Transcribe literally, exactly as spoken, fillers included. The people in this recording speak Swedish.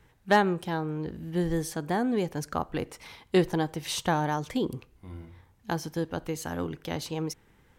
Vem kan bevisa den vetenskapligt utan att det förstör allting? Mm. Alltså typ att det är så här olika kemiska